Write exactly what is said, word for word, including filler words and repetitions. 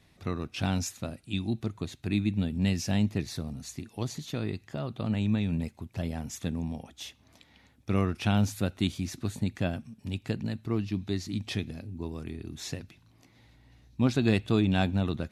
proročanstva i uprkos prividnoj nezainteresovanosti osjećao je kao da ona imaju neku tajanstvenu moć. Proročanstva tih isposnika nikad ne prođu bez ičega, govorio je u sebi. Možda ga je to i nagnalo da